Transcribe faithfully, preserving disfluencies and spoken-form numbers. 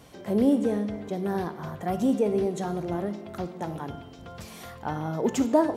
комедия жана трагедия деген жанрлары калыптанган. Учурда